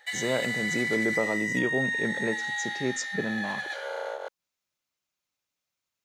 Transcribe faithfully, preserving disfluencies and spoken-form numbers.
Sehr intensive Liberalisierung im Elektrizitätsbinnenmarkt.